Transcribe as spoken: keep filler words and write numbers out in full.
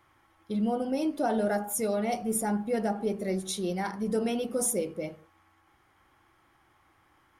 Il monumento all'Orazione di San Pio da Pietrelcina di Domenico Sepe.